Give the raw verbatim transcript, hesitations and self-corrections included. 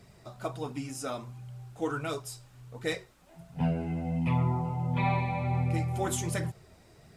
a couple of these um, quarter notes. Okay. Okay, fourth string, second.